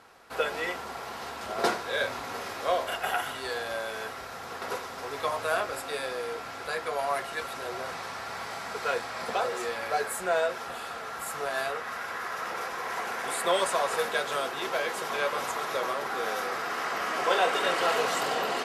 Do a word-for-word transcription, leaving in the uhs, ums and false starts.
Tony. Ah, yeah. Oh. Puis, euh, on est content parce que peut-être qu'on va avoir un clip finalement. Peut-être. Euh, ben, petit Noël. Petit Noël. Ou sinon, on s'en sait le quatre janvier. Il paraît que c'est une très bonne semaine de vente. Euh... On va la télé enregistrée.